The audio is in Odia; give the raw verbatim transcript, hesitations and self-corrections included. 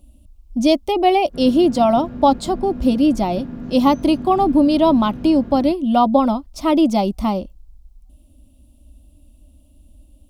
ଯେତେବେଳେ ଏହି ଜଳ ପଛକୁ ଫେରିଯାଏ, ଏହା ତ୍ରିକୋଣଭୂମିର ମାଟି ଉପରେ ଲବଣ ଛାଡ଼ି ଯାଇଥାଏ।